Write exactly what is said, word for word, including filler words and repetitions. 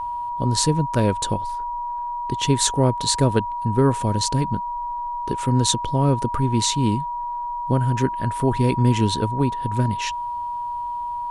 On the seventh day of Toth, the chief scribe discovered and verified a statement that from the supply of the previous year, one hundred forty-eight measures of wheat had vanished.